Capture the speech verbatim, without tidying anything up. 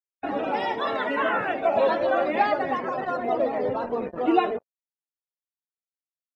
Gila.